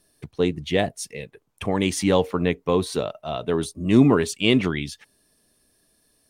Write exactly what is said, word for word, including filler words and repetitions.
to play the Jets, and torn A C L for Nick Bosa. Uh, there was numerous injuries